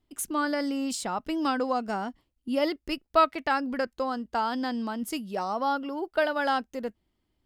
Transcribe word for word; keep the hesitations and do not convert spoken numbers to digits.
Phoenix ಮಾಲಲ್ಲಿ shopping ಮಾಡೋವಾಗ ಎಲ್ಲ್ ಪಿಕ್ packet ಆಗ್ಬಿಡತ್ತೋ ಅಂತ ನನ್ ಮನ್ಸಿಗ್ ಯಾವಾಗ್ಲೂ ಕಳವಳ ಆಗ್ತಿರತ್ತೆ.